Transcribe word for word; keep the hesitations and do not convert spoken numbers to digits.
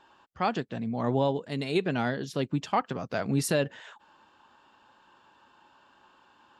project anymore. Well, in Abenar, it's like we talked about that and we said,